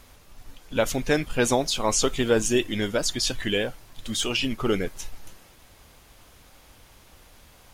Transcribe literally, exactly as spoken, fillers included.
La fontaine présente sur un socle évasé une vasque circulaire, d'où surgit une colonnette.